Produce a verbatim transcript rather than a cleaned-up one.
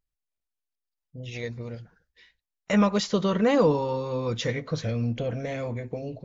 Dici che dura. Eh, ma questo torneo, cioè che cos'è? Un torneo che comunque